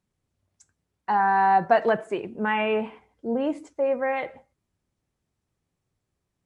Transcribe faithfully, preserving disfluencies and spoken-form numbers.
Uh, but let's see, my least favorite